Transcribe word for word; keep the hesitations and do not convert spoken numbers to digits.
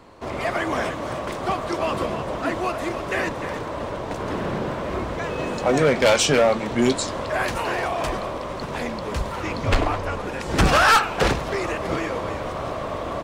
Oh, you ain't got shit out of me, bitch.